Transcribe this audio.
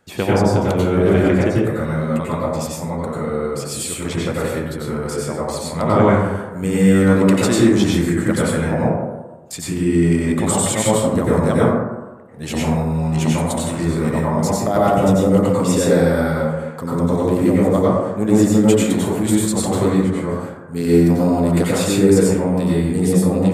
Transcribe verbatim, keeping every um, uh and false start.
différence en termes de qualité. Quand même plein d'artistes, donc euh, c'est sûr que j'ai pas fait toutes euh, ces artistes-là. Ah ouais. Mais dans les quartiers où j'ai vécu personnellement, c'était des constructions super modernes. Les gens, les gens construisent énormément. C'est pas des immeubles comme ici, comme dans d'autres pays, on voit. Nous, les immeubles, tu les trouves plus en centre-ville, tu vois. Mais dans les quartiers, c'est vraiment des maisons.